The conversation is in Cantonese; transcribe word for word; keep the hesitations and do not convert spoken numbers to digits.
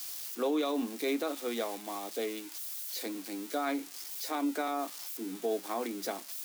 老友唔記得去油麻地晴平街參加緩步跑練習。